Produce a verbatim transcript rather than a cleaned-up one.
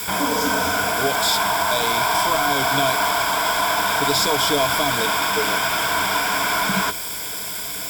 What a proud night for the Solskjaer family.